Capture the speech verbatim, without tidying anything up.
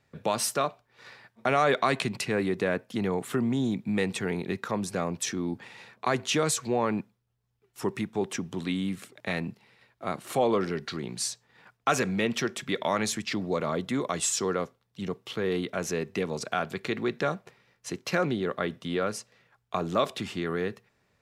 bus stop. And I, I can tell you that, you know, for me, mentoring, it comes down to, I just want for people to believe and uh, follow their dreams. As a mentor, to be honest with you, what I do, I sort of, you know, play as a devil's advocate with that. Say, tell me your ideas. I love to hear it.